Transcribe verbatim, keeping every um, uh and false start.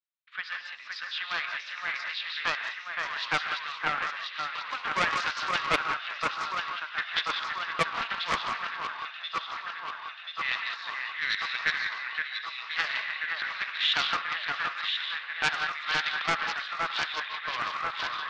presented in such a way as to raise disrespect for established authority. Shut up, shut up, shut up.